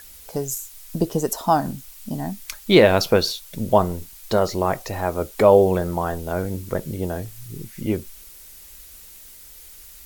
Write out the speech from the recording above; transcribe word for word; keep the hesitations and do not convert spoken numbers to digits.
because because it's home, you know? Yeah, I suppose one does like to have a goal in mind, though, and when, you know, if you